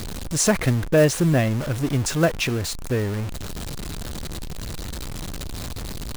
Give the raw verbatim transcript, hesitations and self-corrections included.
The second bears the name of the intellectualist theory.